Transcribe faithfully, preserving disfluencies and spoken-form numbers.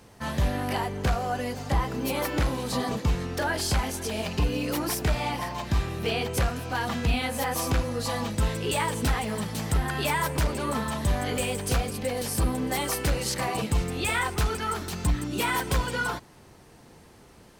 который так мне нужен, то счастье и успех, ведь он вполне заслужен. Я знаю, я буду лететь безумной вспышкой. Я буду, я буду